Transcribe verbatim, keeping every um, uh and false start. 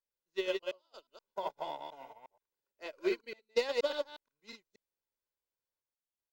We